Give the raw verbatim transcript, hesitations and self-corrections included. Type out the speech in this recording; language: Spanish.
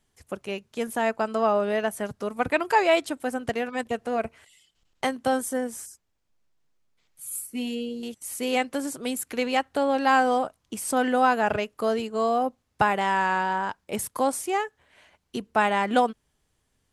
porque quién sabe cuándo va a volver a hacer tour, porque nunca había hecho pues anteriormente tour. Entonces, sí, sí, entonces me inscribí a todo lado y solo agarré código para Escocia y para Londres.